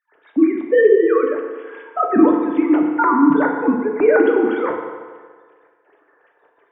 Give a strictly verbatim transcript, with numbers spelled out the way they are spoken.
Ni säger det, att det måste finnas andra komplicerade orsaker.